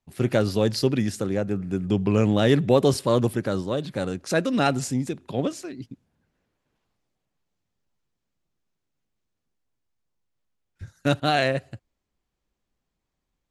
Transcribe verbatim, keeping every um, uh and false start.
o Freakazoid sobre isso, tá ligado? Ele, ele dublando lá, e ele bota as falas do Freakazoid, cara, que sai do nada, assim. Você, como assim? Ah, é.